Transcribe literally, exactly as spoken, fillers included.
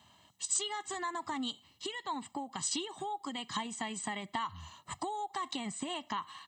しちがつなのかにヒルトン福岡シーホークで開催された福岡県製菓